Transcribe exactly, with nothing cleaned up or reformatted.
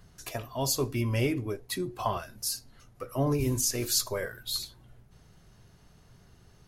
can also be made with two pawns, but only in safe squares.